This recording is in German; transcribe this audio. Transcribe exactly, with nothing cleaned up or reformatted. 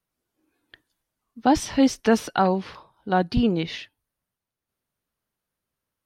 Was heißt das auf Ladinisch?